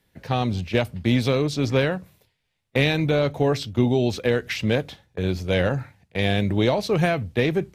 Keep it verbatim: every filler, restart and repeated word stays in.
dot com's Jeff Bezos is there. And, uh, of course, Google's Eric Schmidt is there. And we also have David